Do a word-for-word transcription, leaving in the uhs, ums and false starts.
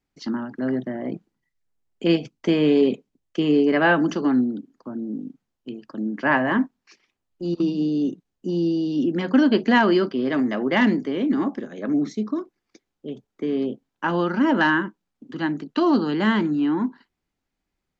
se llamaba Claudia Tadei, este, que grababa mucho con, con, eh, con Rada, y, y me acuerdo que Claudio, que era un laburante, ¿no? Pero era músico, este, ahorraba durante todo el año